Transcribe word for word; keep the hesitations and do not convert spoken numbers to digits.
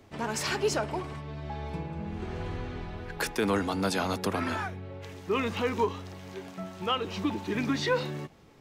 나랑 사귀자고? 그때 널 만나지 않았더라면 너는 살고 나는 죽어도 되는 것이야?